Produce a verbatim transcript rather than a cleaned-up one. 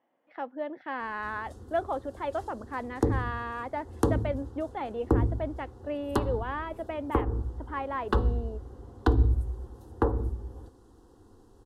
ค่ะเพื่อนค่ะเรื่องของชุดไทยก็สำคัญนะคะจะจะเป็นยุคไหนดีคะจะเป็นจักรีหรือว่าจะเป็นแบบสะพายไหล่ดี